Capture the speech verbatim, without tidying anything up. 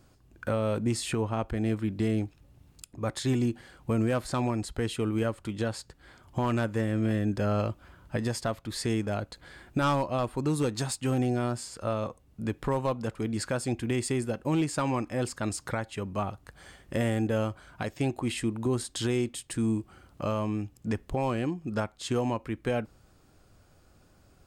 uh, this show happen every day. But really, when we have someone special, we have to just honor them, and uh, I just have to say that. Now, uh, for those who are just joining us, uh, the proverb that we're discussing today says that only someone else can scratch your back. And uh, I think we should go straight to um, the poem that Chioma prepared.